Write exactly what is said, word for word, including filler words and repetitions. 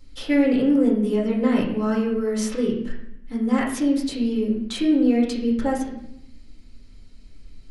Here in England the other night while you were asleep, and that seems to you too near to be pleasant.